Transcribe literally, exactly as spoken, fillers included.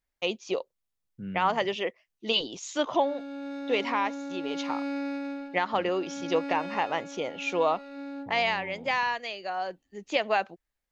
美酒，嗯、然后他就是李司空对他习以为常，然后刘禹锡就感慨万千说：“哎呀，人家那个见怪不